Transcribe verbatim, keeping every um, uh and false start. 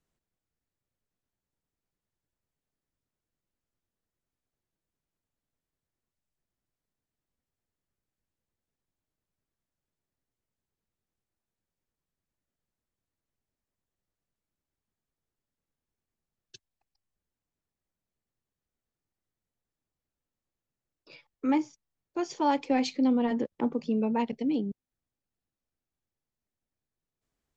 Mas posso falar que eu acho que o namorado é um pouquinho babaca também?